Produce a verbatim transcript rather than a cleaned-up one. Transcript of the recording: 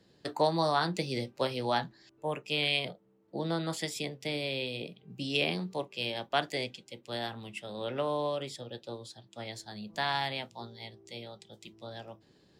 cómodo antes y después igual, porque uno no se siente bien, porque aparte de que te puede dar mucho dolor y sobre todo usar toalla sanitaria, ponerte otro tipo de ropa,